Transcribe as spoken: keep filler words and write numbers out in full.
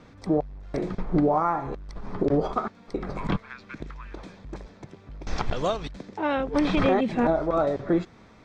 Why? Why? I love you. Uh, one hit eighty-five. Uh, well, I appreciate